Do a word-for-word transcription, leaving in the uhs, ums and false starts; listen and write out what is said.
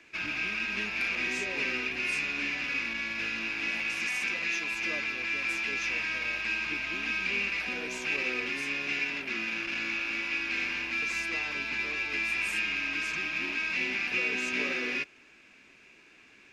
Existential struggle against facial hair. We need new curse words. For slimy perverts and sleaze, we need new curse words.